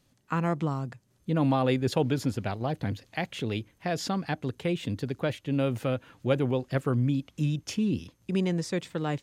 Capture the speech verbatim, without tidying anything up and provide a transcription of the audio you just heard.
on our blog. You know, Molly, this whole business about lifetimes actually has some application to the question of uh, whether we'll ever meet E T. You mean in the search for life